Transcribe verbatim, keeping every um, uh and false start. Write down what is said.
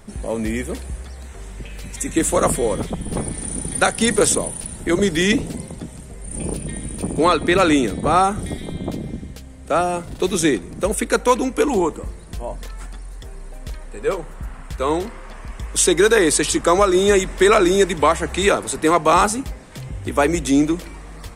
Ao nível. Estiquei fora a fora. Daqui, pessoal, eu medi com a, pela linha. Pá, tá, todos eles. Então fica todo um pelo outro. Ó. Entendeu? Então, o segredo é esse. Esticar uma linha e pela linha de baixo aqui, ó, você tem uma base e vai medindo